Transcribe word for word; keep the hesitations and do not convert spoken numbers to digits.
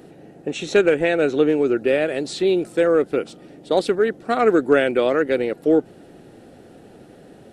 And she said that Hannah is living with her dad and seeing therapists. She's also very proud of her granddaughter, getting a four